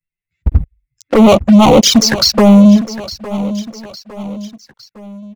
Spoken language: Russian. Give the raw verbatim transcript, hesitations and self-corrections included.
что она очень сексуальная.